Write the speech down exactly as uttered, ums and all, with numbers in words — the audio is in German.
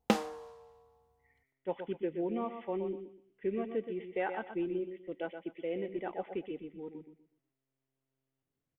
Doch die Bewohner von kümmerte dies derart wenig, so dass die Pläne wieder aufgegeben wurden.